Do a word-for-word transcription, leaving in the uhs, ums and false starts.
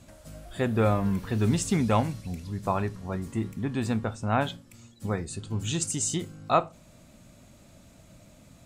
près de, près de Misty Down. Donc vous lui parlez pour valider le deuxième personnage. Vous voyez, il se trouve juste ici. Hop.